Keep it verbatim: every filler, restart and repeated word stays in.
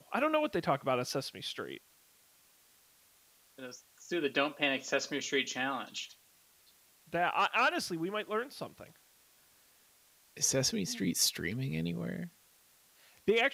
I don't know what they talk about at Sesame Street. Let's do the Don't Panic Sesame Street challenge. That I, honestly, we might learn something. Is Sesame Street streaming anywhere? They actually